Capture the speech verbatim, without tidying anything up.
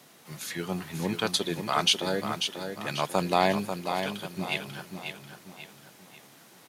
Wir führen hinunter zu den Bahnsteigen der Northern Line auf der dritten Ebene.